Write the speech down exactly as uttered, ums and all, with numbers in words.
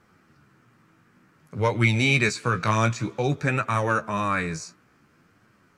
What we need is for God to open our eyes